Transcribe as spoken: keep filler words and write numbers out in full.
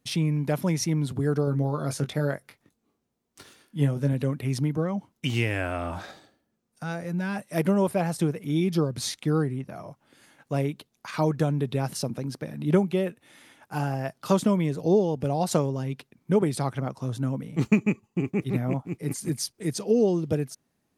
Sheen definitely seems weirder and more esoteric, you know, than a Don't Tase Me Bro. Yeah. Uh, and that, I don't know if that has to do with age or obscurity, though. Like, how done to death something's been. You don't get, uh, Close Nomi is old, but also, like, nobody's talking about Close Nomi. You know? It's, it's, it's old, but it's